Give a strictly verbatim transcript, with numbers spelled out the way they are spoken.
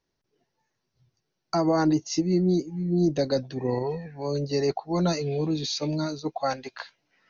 Abanditsi b'imyidagaduro bongeye kubona inkuru zisomwa zo kwandika